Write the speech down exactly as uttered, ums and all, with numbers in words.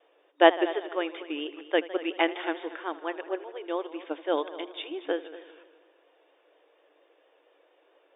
that this is going to be, like, when the end times will come. When, when will we know to be fulfilled? And Jesus